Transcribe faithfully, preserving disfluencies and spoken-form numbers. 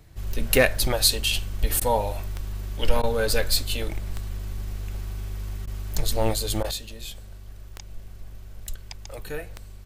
the get message before would always execute as long as there's messages. Okay.